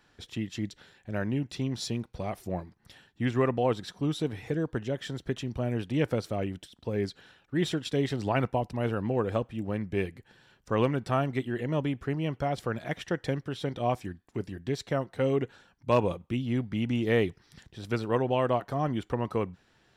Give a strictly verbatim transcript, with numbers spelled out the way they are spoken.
cheat sheets, and our new Team Sync platform. Use Rotoballer's exclusive hitter projections, pitching planners, D F S value plays, research stations, lineup optimizer, and more to help you win big. For a limited time, get your M L B Premium Pass for an extra ten percent off your with your discount code BUBBA, B U B B A. Just visit rotoballer dot com, use promo code